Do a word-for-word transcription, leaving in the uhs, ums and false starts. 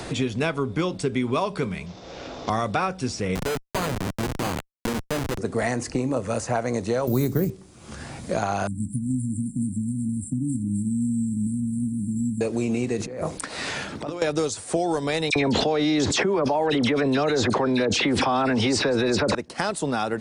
which is never built to be welcoming, are about to say they're fine. In terms of the grand scheme of us having a jail, we agree. Uh, that we need a jail. By the way, of those four remaining employees, two have already given notice, according to Chief Hahn, and he says it is up to the council now to